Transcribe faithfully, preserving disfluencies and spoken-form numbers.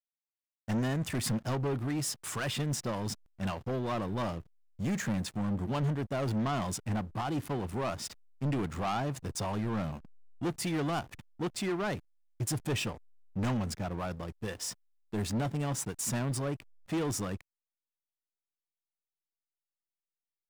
And then, through some elbow grease, fresh installs, and a whole lot of love, you transformed one hundred thousand miles and a body full of rust into a drive that's all your own. Look to your left. Look to your right. It's official. No one's got a ride like this. There's nothing else that sounds like, feels like,